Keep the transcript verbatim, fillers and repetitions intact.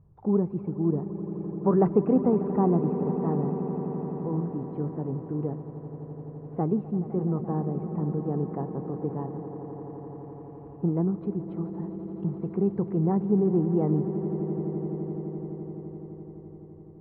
Oscuras y seguras, por la secreta escala disfrazada, oh dichosa aventura, salí sin ser notada, estando ya mi casa sosegada. En la noche dichosa, en secreto que nadie me veía a mí,